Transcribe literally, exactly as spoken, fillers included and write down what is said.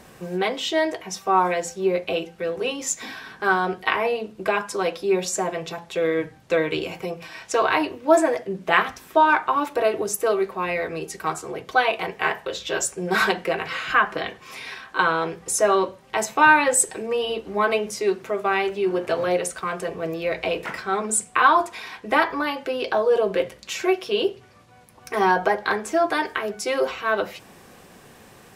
mentioned as far as year eight release. Um, I got to like year seven, chapter thirty, I think. So I wasn't that far off, but it would still require me to constantly play, and that was just not gonna happen. Um, so as far as me wanting to provide you with the latest content when year eight comes out, that might be a little bit tricky. Uh, but until then, I do have a few